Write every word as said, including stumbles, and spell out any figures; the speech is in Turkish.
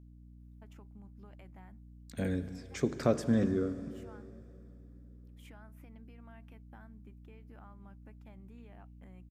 Çok mutlu eden. Evet, çok tatmin ediyor. Şu an, şu an senin bir marketten Didgeridoo almakta kendi ya, e,